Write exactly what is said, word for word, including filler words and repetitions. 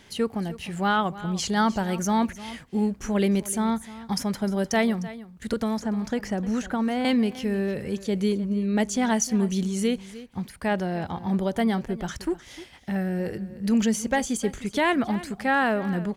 qu'on a pu voir pour Michelin par exemple, ou pour les médecins en Centre-Bretagne, ont plutôt tendance à montrer que ça bouge quand même et, que, et qu'il y a des matières à se mobiliser, en tout cas de, en, en Bretagne un peu partout. Euh, donc je ne sais pas si c'est plus calme, en tout cas on a beaucoup